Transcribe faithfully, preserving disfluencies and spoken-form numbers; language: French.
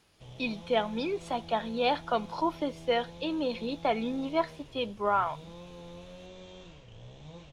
Il termine sa carrière comme professeur émérite à l'université Brown.